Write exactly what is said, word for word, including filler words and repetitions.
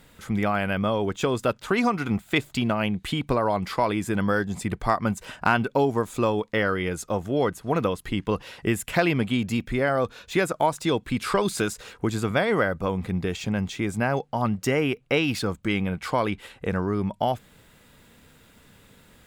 from the I N M O, which shows that three hundred fifty-nine people are on trolleys in emergency departments and overflow areas of wards. One of those people is Kelly McGee Di Piero. She has osteopetrosis, which is a very rare bone condition, and she is now on day eight of being in a trolley in a room off